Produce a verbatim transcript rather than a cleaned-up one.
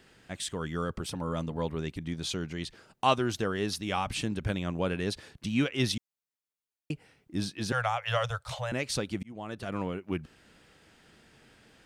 Mexico or Europe or somewhere around the world where they could do the surgeries. Others, there is the option depending on what it is. Do you is is is there an are there clinics like if you wanted to, I don't know what it would